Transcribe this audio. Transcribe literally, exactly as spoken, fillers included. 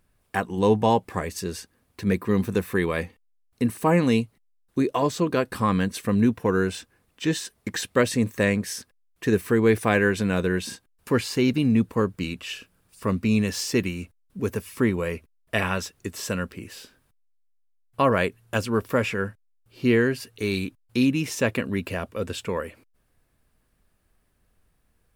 at lowball prices to make room for the freeway. And finally, we also got comments from Newporters just expressing thanks to the Freeway Fighters and others for saving Newport Beach from being a city with a freeway as its centerpiece. All right, as a refresher, here's a eighty-second recap of the story.